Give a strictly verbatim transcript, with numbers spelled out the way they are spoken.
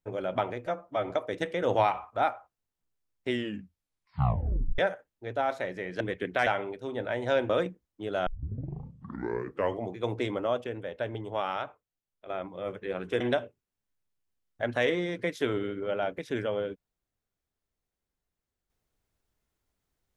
gọi là bằng cái cấp bằng cấp về thiết kế đồ họa đó, thì yeah, người ta sẽ dễ dàng về truyện tranh, thu nhận anh hơn. Với như là có một cái công ty mà nó chuyên về tranh minh họa là, là chuyên đó, em thấy cái sự gọi là cái sự rồi